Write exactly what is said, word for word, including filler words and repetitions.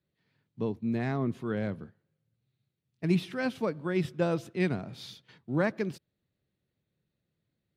both now and forever. And he stressed what grace does in us. Reconcile